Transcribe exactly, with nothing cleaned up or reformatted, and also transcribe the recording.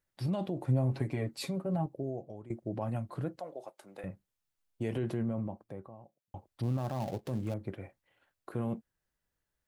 누나도 그냥 되게 친근하고 어리고 마냥 그랬던 것 같은데, 예를 들면 막 내가 막 누나랑 어떤 이야기를 해. 그런,